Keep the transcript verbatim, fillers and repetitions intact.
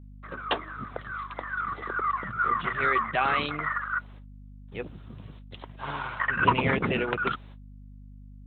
Did you hear it dying? Yep. I'm getting irritated with this